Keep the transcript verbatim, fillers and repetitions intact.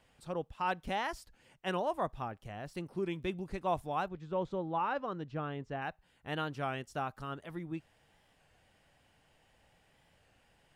Huddle podcast and all of our podcasts, including Big Blue Kickoff Live, which is also live on the Giants app and on Giants dot com every week.